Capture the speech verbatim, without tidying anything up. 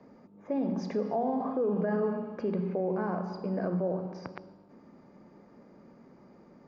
Thanks to all who voted for us in the awards.